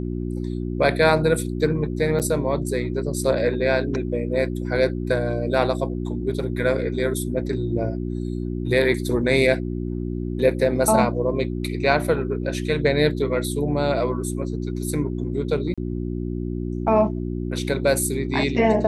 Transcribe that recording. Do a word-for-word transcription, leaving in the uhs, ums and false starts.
وبعد كده عندنا في الترم التاني مثلا مواد زي داتا سا... اللي هي علم البيانات، وحاجات آه، لها علاقة بالكمبيوتر الجرا... اللي هي الرسومات ال- اللي هي الإلكترونية، اللي هي بتعمل مثلا على اه. برامج، اللي عارفة الأشكال البيانية بتبقى مرسومة، أو الرسومات اللي بتترسم بالكمبيوتر دي، اه. أشكال بقى ثري دي اللي عارفاها.